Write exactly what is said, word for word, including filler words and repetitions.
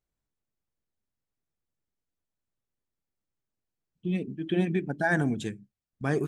तूने जो तूने भी बताया ना मुझे, भाई